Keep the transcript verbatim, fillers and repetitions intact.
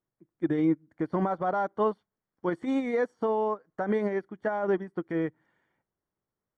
de, que son más baratos. Pues sí, eso también he escuchado, he visto que